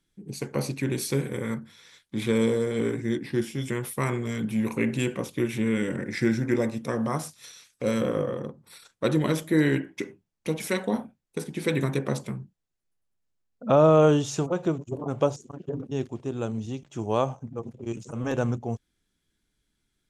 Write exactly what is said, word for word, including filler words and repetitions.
Je ne sais pas si tu le sais, euh, j'ai- je, je suis un fan du reggae parce que je, je joue de la guitare basse. Euh, bah, dis-moi, est-ce que tu- toi, tu fais quoi? Qu'est-ce que tu fais durant tes passe-temps? Euh, c'est vrai que je ne passe pas j'aime bien écouter de la musique, tu vois. Donc, euh, ça m'aide à me concentrer.